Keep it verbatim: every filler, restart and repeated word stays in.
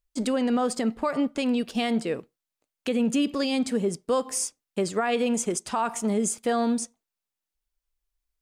to doing the most important thing you can do, getting deeply into his books, his writings, his talks, and his films.